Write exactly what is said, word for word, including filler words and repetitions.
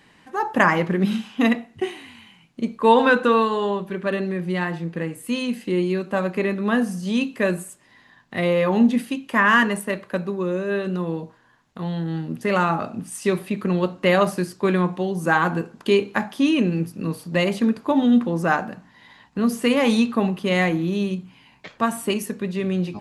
Na praia para mim. E como eu tô preparando minha viagem para Recife, aí eu tava querendo umas dicas, é, onde ficar nessa época do ano, um, sei lá, se eu fico num hotel, se eu escolho uma pousada, porque aqui no no Sudeste é muito comum pousada. Eu não sei aí como que é aí. Passeio você podia me indicar?